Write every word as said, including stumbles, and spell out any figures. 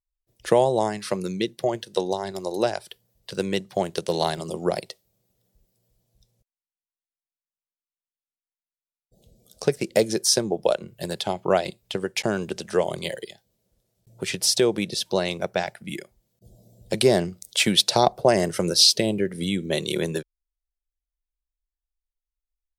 Draw a line from the midpoint of the line on the left to the midpoint of the line on the right. Click the Exit Symbol button in the top right to return to the drawing area, which should still be displaying a back view. Again, choose Top Plan from the Standard View menu in the